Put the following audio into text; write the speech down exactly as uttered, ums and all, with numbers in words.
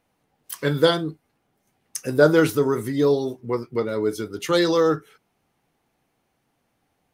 and then, and then there's the reveal when, when I was in the trailer.